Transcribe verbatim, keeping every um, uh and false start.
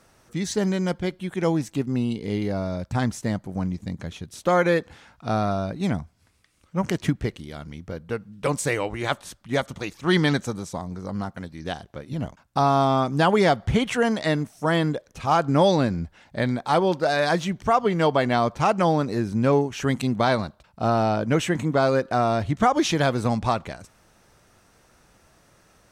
If you send in a pic, you could always give me a uh, timestamp of when you think I should start it. Uh, you know, don't get too picky on me, but don't say, oh, you have to you have to play three minutes of the song, because I'm not going to do that. But, you know. Uh, now we have patron and friend Todd Nolan. And I will, as you probably know by now, Todd Nolan is No Shrinking Violet. Uh, No Shrinking Violet. Uh, he probably should have his own podcast.